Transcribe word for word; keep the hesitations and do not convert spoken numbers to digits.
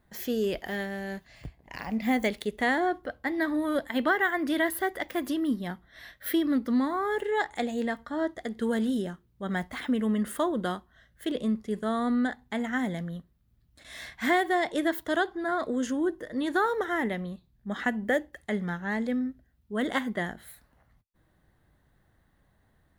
في آه عن هذا الكتاب أنه عبارة عن دراسات أكاديمية في مضمار العلاقات الدولية وما تحمل من فوضى في الانتظام العالمي. هذا إذا افترضنا وجود نظام عالمي محدد المعالم والأهداف.